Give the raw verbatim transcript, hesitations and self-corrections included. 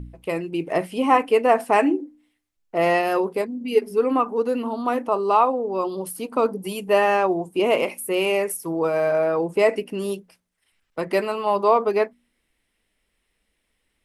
كان بيبقى فيها كده فن. آه وكان بيبذلوا مجهود ان هم يطلعوا موسيقى جديدة وفيها احساس و... وفيها تكنيك. فكان الموضوع بجد